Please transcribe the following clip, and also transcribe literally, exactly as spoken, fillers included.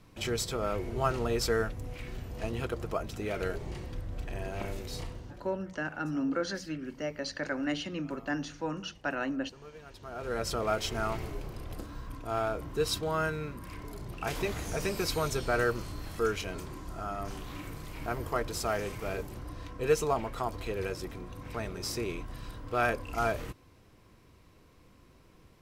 to uh, one laser, and you hook up the button to the other. And compta amb nombroses biblioteques que reuneixen importants fons per a la investigació. Moving on to my other S O latch now. Uh, this one, I think, I think this one's a better version. Um, I haven't quite decided, but it is a lot more complicated, as you can plainly see. But uh,